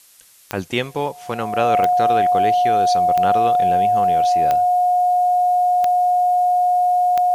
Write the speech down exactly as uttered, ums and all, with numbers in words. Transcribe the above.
Al tiempo, fue nombrado rector del Colegio de San Bernardo en la misma universidad.